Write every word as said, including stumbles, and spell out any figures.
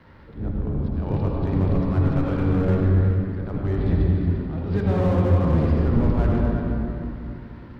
Chcę tam pojeździć, a to jest jedno miejsce,